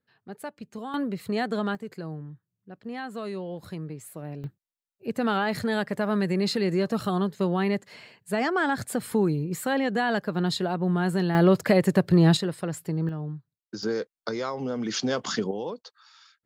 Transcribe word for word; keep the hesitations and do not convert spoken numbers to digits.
מצא פתרון בפנייה דרמטית לאום. לפנייה הזו היו אורחים בישראל. איתמר אייכנר, הכתב המדיני של ידיעות אחרונות וויינט, זה היה מהלך צפוי. ישראל ידעה על הכוונה של אבו מאזן להעלות כעת את הפנייה של הפלסטינים לאום. זה היה אומנם לפני הבחירות,